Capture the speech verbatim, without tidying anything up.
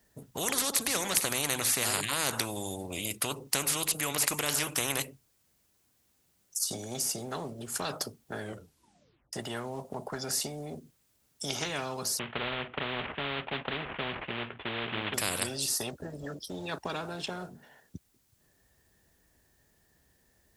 Ou nos outros biomas também, né? No Cerrado e to- tantos outros biomas que o Brasil tem, né? Sim, sim, não, de fato. É, seria uma, uma coisa assim irreal, assim, para para nossa compreensão, assim, né? Porque a Hum, gente cara. desde sempre viu que a parada já